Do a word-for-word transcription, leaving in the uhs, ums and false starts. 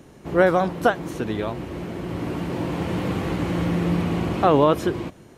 瑞芳暂时离哦。啊，我要吃